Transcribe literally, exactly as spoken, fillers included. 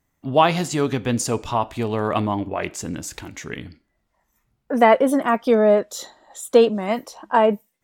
Why has yoga been so popular among whites in this country? That is an accurate statement. I